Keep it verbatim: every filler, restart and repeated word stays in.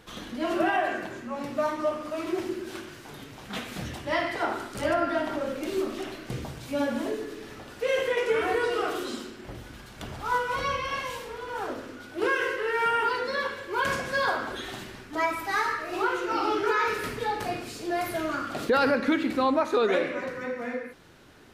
Ben korkuyorum. Berto, ben ondan korkuyorum. Gördün? Bir tek yerine korkuyorum. Ja, dat is een kurtje van Marcel.